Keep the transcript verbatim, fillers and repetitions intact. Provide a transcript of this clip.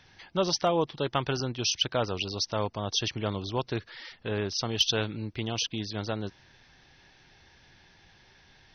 No zostało, tutaj pan prezydent już przekazał, że zostało ponad sześć milionów złotych. Są jeszcze pieniążki związane